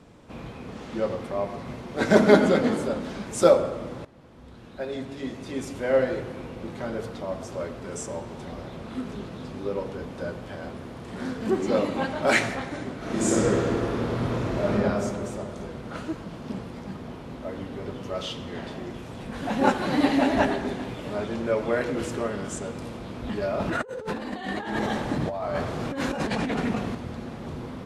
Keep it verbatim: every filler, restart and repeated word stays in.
you have a problem. So, and he, he, he's very, he kind of talks like this all the time. He's a little bit deadpan. So, uh, he said, uh, he asked me something. Are you good at brushing your teeth? And I didn't know where he was going. I said, yeah. Why?